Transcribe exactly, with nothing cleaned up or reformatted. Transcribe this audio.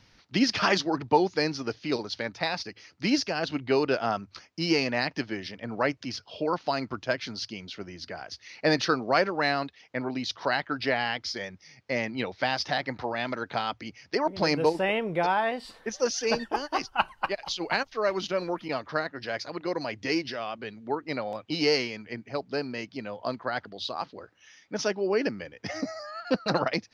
These guys worked both ends of the field. It's fantastic. These guys would go to um, E A and Activision and write these horrifying protection schemes for these guys, and then turn right around and release Cracker Jacks and and you know fast hack and parameter copy. They were playing the both. The same guys. It's the same guys. Yeah. So after I was done working on Cracker Jacks, I would go to my day job and work, you know, on E A and, and help them make you know uncrackable software. And it's like, well, wait a minute, right?